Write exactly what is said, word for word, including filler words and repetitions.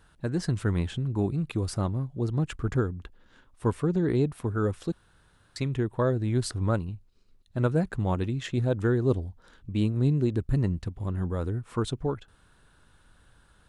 At this information, Go Inkyo-sama was much perturbed, for further aid for her affliction seemed to require the use of money, and of that commodity she had very little, being mainly dependent upon her brother for support.